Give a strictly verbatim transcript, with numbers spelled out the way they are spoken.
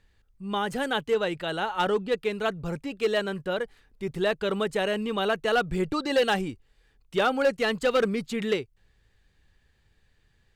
माझ्या नातेवाईकाला आरोग्य केंद्रात भरती केल्यानंतर तिथल्या कर्मचाऱ्यांनी मला त्याला भेटू दिले नाही, त्यामुळे त्यांच्यावर मी चिडले.